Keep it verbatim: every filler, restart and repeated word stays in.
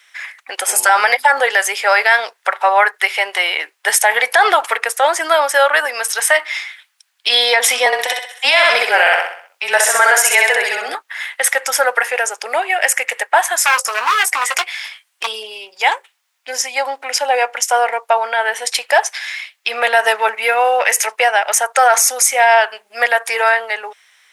Entonces estaba manejando y les dije, oigan, por favor, dejen de, de estar gritando porque estaban haciendo demasiado ruido y me estresé. Y al siguiente día me ignoraron. Y la semana siguiente me dijeron, no, es que tú solo prefieres a tu novio, es que ¿qué te pasa? Somos tus amigas, que no sé qué. Y ya, entonces yo incluso le había prestado ropa a una de esas chicas y me la devolvió estropeada, o sea, toda sucia, me la tiró en el lugar